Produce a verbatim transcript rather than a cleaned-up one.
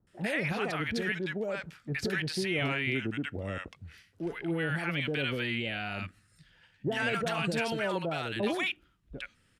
Hey, hi, it's great, to, it's, it's great to see you. I, we're, we're having a bit of a, uh, yeah, no, tell, tell me all about it. Oh, wait!